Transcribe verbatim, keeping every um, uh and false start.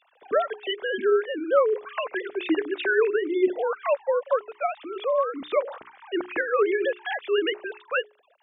Rapidly measure and know how big of a sheet of material they need or how far apart the fasteners are and so on. Imperial units actually make this split